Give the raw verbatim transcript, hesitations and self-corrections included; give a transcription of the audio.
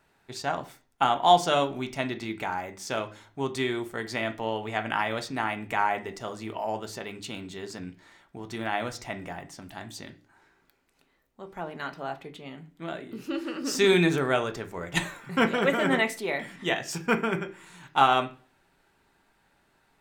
yourself. Um, also, we tend to do guides. So we'll do, for example, we have an i O S nine guide that tells you all the setting changes, and we'll do an i O S ten guide sometime soon. Well, probably not till after June. Well, soon is a relative word. Within the next year. Yes. um,